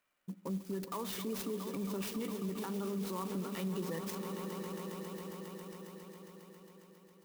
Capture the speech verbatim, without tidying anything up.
und wird ausschließlich im Verschnitt mit anderen Sorten eingesetzt.